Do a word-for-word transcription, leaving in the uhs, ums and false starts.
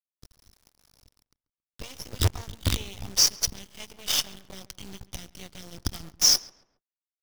Beth yw eich barn chi am sut mae heddweision weld unedau diogelu plant?